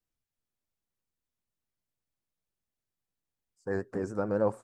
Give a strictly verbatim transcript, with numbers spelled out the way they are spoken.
Certeza da melhor